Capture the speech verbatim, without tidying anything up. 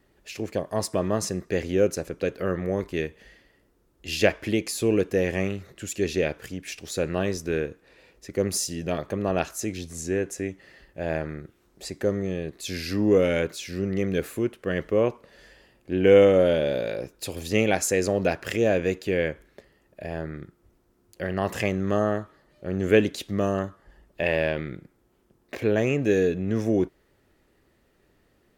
Je trouve qu'en ce moment, c'est une période, ça fait peut-être un mois que j'applique sur le terrain tout ce que j'ai appris. Puis je trouve ça nice de... C'est comme si, dans, comme dans l'article, je disais, tu sais, euh, c'est comme euh, tu joues euh, tu joues une game de foot, peu importe. Là, euh, tu reviens la saison d'après avec euh, euh, un entraînement, un nouvel équipement, euh, plein de nouveautés.